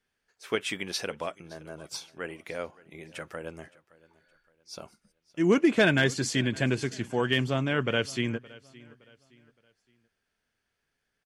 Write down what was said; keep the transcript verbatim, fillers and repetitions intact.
Switch, you can just hit a button and then it's ready to go. You can jump right in there. So it would be kind of nice to see Nintendo sixty-four games on there, but I've seen that.